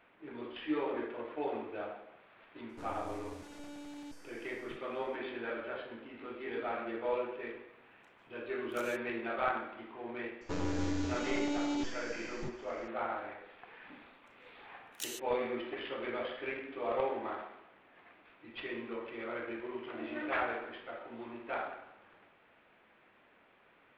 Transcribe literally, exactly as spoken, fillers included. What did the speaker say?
emozione profonda in Paolo, perché questo nome se l'era già sentito dire varie volte da Gerusalemme in avanti come una meta a cui sarebbe dovuto arrivare. E poi lui stesso aveva scritto a Roma dicendo che avrebbe voluto visitare questa comunità.